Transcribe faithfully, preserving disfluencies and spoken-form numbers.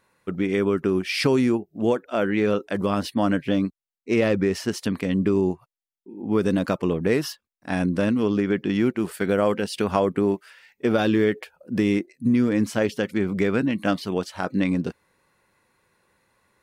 would be able to show you what a real advanced monitoring A I-based system can do within a couple of days. And then we'll leave it to you to figure out as to how to evaluate the new insights that we've given in terms of what's happening in the